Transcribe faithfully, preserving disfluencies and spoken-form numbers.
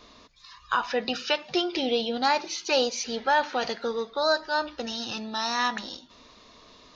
After defecting to the United States, he worked for the Coca-Cola Company in Miami.